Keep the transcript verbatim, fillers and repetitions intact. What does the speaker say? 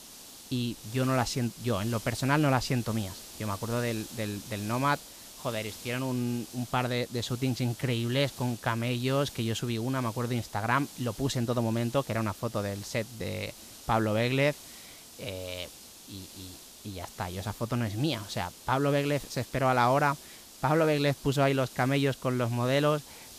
y yo no las siento, yo en lo personal no las siento mías. Yo me acuerdo del, del, del Nomad, joder, hicieron un, un par de, de shootings increíbles con camellos, que yo subí una, me acuerdo de Instagram, lo puse en todo momento, que era una foto del set de Pablo Béglez, eh, y, y, y ya está, yo esa foto no es mía, o sea, Pablo Béglez se esperó a la hora, Pablo Béglez puso ahí los camellos con los modelos,